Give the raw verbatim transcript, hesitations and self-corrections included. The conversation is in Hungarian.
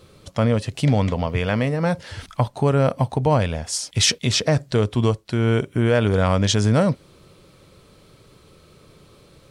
hogyha kimondom a véleményemet, akkor, akkor baj lesz. És, és ettől tudott ő, ő előre adni, és ez egy nagyon